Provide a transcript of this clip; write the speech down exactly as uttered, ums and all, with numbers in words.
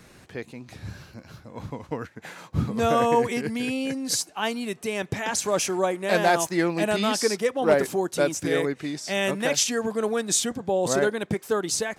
picking? or, no, it means I need a damn pass rusher right now. And that's the only and piece? And I'm not going to get one right. with the fourteenth That's the pick. only piece? And okay. next year we're going to win the Super Bowl, so right. they're going to pick thirty-second.